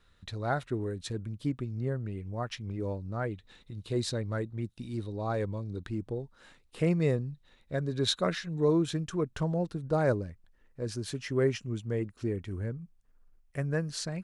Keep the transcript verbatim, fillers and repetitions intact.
until afterwards had been keeping near me and watching me all night in case I might meet the evil eye among the people, came in, and the discussion rose into a tumult of dialect as the situation was made clear to him, and then sank